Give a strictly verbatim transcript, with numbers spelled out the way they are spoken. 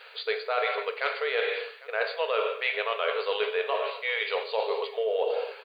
things starting from the country, and you know, it's not a big, and I know because I live there, not huge on soccer. It was more